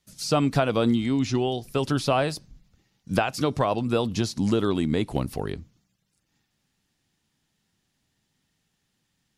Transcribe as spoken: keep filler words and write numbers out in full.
some kind of unusual filter size, that's no problem. They'll just literally make one for you.